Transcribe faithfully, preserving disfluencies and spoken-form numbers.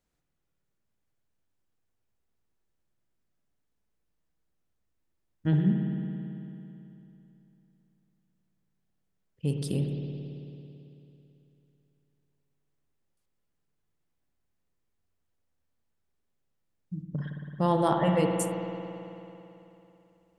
Hı hı. Peki. Vallahi evet.